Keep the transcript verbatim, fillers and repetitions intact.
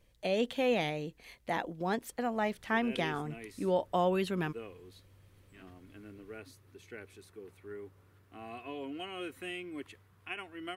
A K A that once-in-a-lifetime so gown nice. You will always remember. Those, um, and then the rest, the straps just go through. Uh, oh, and one other thing, which I don't remember.